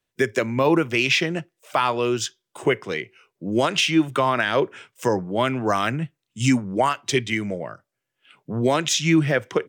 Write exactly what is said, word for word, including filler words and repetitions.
that the motivation follows quickly. Once you've gone out for one run, you want to do more. Once you have put